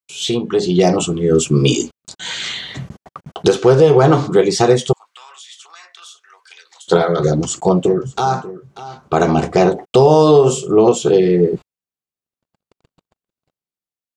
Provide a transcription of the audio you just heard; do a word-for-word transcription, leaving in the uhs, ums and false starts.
simples y llanos sonidos M I D I. Después de, bueno, realizar esto con todos los instrumentos, lo que les mostraba, damos control A para marcar todos los... Eh,